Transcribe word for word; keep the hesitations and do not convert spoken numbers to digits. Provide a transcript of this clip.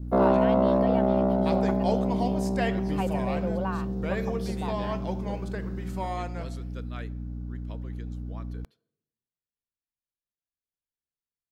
ก่อนหน้านี้ก็ยังเห็นอยู่ I think Oklahoma State would be fine. Bang would be fine. Oklahoma State would be fine. It wasn't the night Republicans wanted.